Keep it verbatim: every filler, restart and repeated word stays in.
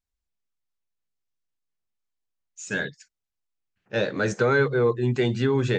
Certo. É, mas então eu, eu entendi o, gê-